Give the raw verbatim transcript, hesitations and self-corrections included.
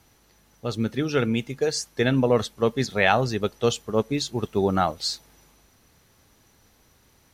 Les matrius hermítiques tenen valors propis reals i vectors propis ortogonals.